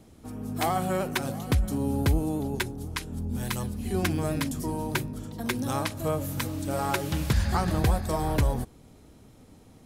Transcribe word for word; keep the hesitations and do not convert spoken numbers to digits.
I hurt like you do, man, I'm human too. I'm not perfect, I, I know I don't know.